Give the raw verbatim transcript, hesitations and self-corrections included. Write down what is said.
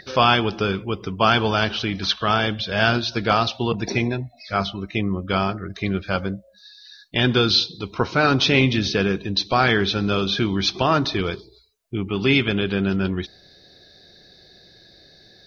what the what the Bible actually describes as the gospel of the kingdom, gospel of the kingdom of God or the kingdom of heaven, and does the profound changes that it inspires in those who respond to it, who believe in it, and, and then